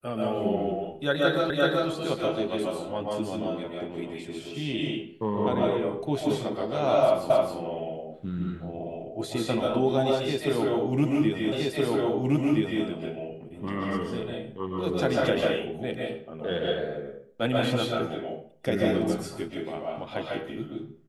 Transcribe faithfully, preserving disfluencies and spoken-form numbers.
あの、やり方としては、例えばそのマンツーマンでやってもいいでしょうし、あるいは講師の方が、その、教えたのを動画にして、それを売るっていうので、それを売るっていうのでもいいんですよね。チャリチャリね、何もしなくても、一回動画を作っておけば入ってくる。